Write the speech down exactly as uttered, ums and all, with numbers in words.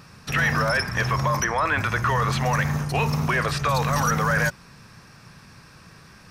Straight ride, if a bumpy one, into the core this morning. Whoop, we have a stalled Hummer in the right hand.